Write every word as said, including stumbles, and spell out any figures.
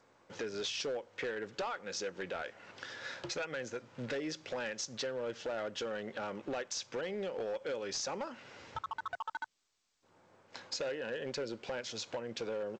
there's a short period of darkness every day. So that means that these plants generally flower during um, late spring or early summer. So, you know, in terms of plants responding to their